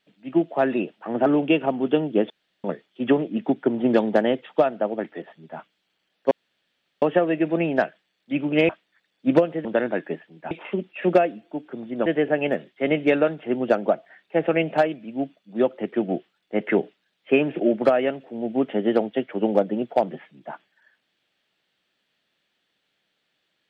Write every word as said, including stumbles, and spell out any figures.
미국 관리, 방산론계 간부 등 예순 명을 기존 입국 금지 명단에 추가한다고 발표했습니다. 러시아 외교부는 이날 미국인의 이번 명단을 발표했습니다. 추가 입국 금지 명단 대상에는 제넷 옐런 재무장관, 캐서린 타이 미국 무역대표부 대표, 제임스 오브라이언 국무부 제재정책 조정관 등이 포함됐습니다.